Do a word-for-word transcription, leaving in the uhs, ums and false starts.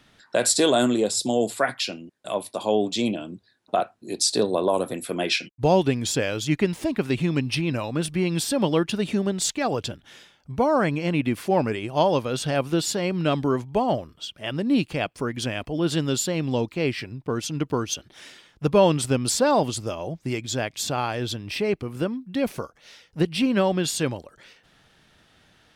That's still only a small fraction of the whole genome, but it's still a lot of information. Balding says you can think of the human genome as being similar to the human skeleton. Barring any deformity, all of us have the same number of bones, and the kneecap, for example, is in the same location, person to person. The bones themselves, though, the exact size and shape of them, differ. The genome is similar.